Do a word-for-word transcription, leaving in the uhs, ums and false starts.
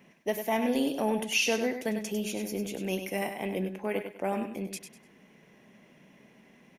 The family owned sugar plantations in Jamaica and imported rum into